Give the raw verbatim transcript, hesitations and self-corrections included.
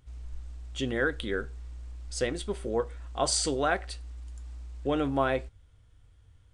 generic gear, same as before. I'll select one of my